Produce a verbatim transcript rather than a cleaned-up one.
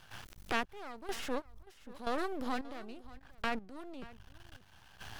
তাতে অবশ্য ভরং ভণ্ডামি আর দুর্নীতি